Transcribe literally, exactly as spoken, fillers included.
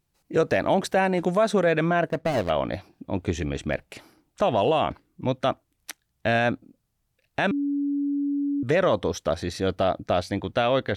Joten onko tämä niinku vasureiden märkä päiväuni, on kysymysmerkki. Tavallaan, mutta ää, M- verotusta, siis jota taas niinku tämä oikeus